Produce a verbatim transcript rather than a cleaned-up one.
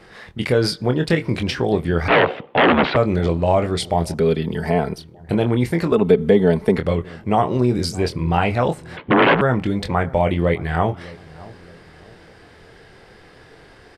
Because when you're taking control of your health, all of a sudden there's a lot of responsibility in your hands. And then when you think a little bit bigger and think about, not only is this my health, but whatever I'm doing to my body right now,